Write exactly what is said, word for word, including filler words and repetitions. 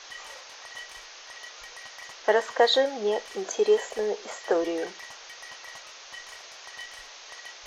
Расскажи мне интересную историю.